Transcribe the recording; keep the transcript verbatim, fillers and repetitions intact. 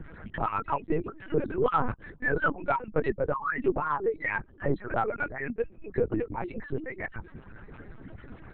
เขาเองหรือว่าในเรื่องของการประดิษฐ์ประดอยอยู่บ้านอะไรเงี้ยให้ใช้เวลาแบบนั้นให้เกิดประโยชน์มากยิ่งขึ้นอะไรเงี้ยครับ